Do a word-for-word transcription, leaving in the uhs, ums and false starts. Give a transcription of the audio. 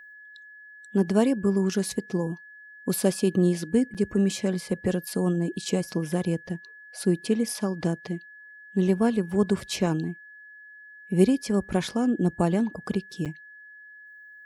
На дворе было уже светло. У соседней избы, где помещались операционная и часть лазарета, суетились солдаты, наливали воду в чаны. Веретьева прошла на полянку к реке.